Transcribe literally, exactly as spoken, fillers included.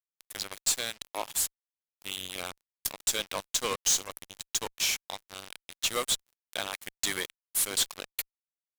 because I've turned off the, uh, I've turned on touch, so if I need to touch on the Intuos, then I can do it first click